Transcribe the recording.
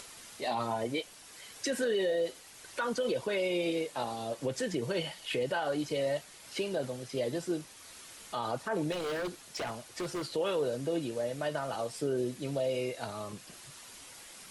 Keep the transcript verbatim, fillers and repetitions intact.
啊、呃，也就是当中也会啊、呃，我自己会学到一些新的东西，就是啊、呃，它里面也有讲，就是所有人都以为麦当劳是因为啊、呃，